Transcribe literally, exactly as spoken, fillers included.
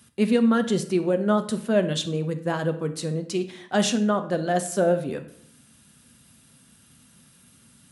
If your majesty were not to furnish me with that opportunity, I should not the less serve you.